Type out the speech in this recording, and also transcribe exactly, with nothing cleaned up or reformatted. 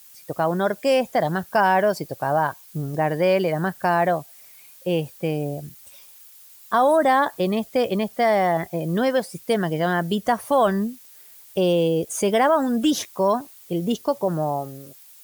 Si tocaba una orquesta era más caro, si tocaba Gardel era más caro. Este, ahora, en este, en este eh, nuevo sistema que se llama Vitaphone, eh, se graba un disco, el disco como,